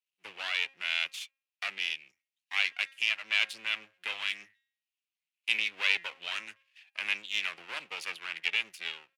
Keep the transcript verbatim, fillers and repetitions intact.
the Riot match. I mean, I, I can't imagine them going any way but one. And then, you know, the Rumbles, as we're going to get into,